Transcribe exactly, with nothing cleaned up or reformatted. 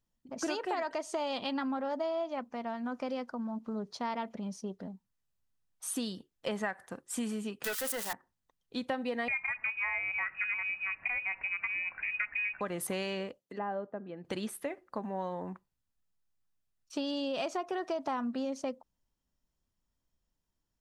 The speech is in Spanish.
Sí, Creo que pero que se enamoró de ella, pero él no quería como luchar al principio. sí, exacto. Sí, sí, sí, creo que es esa. Y también hay por ese lado también triste, como Sí, esa creo que también se